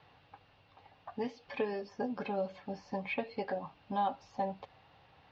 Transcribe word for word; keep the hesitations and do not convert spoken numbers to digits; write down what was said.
This proves that growth was centrifugal, not centripetal.